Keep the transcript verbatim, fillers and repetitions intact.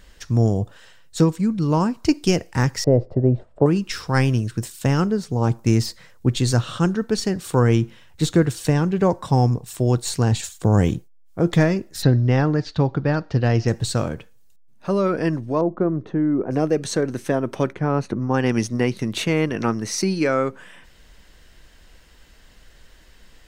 more. So if you'd like to get access to these free trainings with founders like this, which is one hundred percent free, just go to founder.com forward slash free. Okay, so now let's talk about today's episode. Hello and welcome to another episode of the Founder Podcast. My name is Nathan Chan and I'm the C E O